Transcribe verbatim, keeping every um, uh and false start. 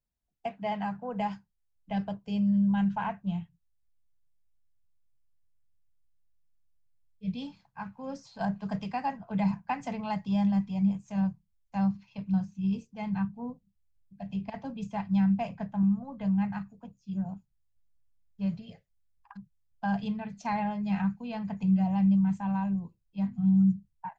dan aku udah dapetin manfaatnya. Jadi aku suatu ketika kan udah kan sering latihan-latihan self self hypnosis dan aku ketika tuh bisa nyampe ketemu dengan aku kecil. Jadi uh, inner child-nya aku yang ketinggalan di masa lalu, yang